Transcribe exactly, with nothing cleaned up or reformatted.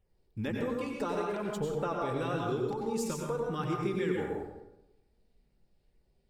Networking કાર્યક્રમ છોડતા પહેલા લોકોની સંપર્ક માહિતી મેળવો.